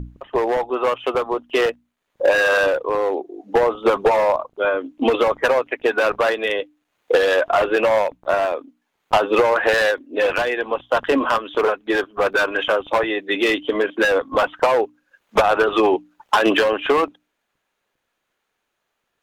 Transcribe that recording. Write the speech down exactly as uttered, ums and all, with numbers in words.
واگذار شده بود که باز با مذاکراتی که در بین از اینا از راه غیر مستقیم هم صورت گرفت و در نشست‌های دیگه‌ای که مثل مسکو بعد از او انجام شد،